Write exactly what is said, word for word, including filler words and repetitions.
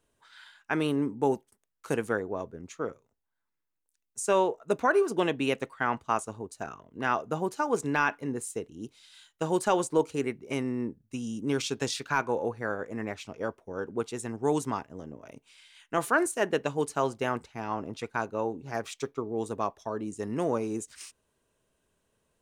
I mean, both could have very well been true. So the party was going to be at the Crowne Plaza Hotel. Now, the hotel was not in the city. The hotel was located in the near the Chicago O'Hare International Airport, which is in Rosemont, Illinois. Now, friends said that the hotels downtown in Chicago have stricter rules about parties and noise.